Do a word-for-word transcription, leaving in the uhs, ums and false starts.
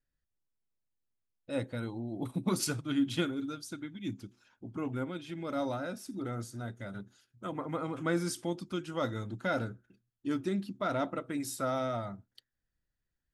É, cara, o, o céu do Rio de Janeiro deve ser bem bonito. O problema de morar lá é a segurança, né, cara? Não, ma- ma- mas esse ponto eu tô divagando. Cara, eu tenho que parar pra pensar.